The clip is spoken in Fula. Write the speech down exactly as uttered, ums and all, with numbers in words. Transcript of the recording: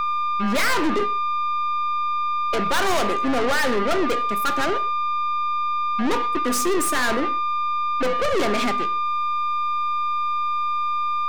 yaadude e barooɗe ina waawi wonde to fatal nokku to Siin Saalum ɗo kulle mehete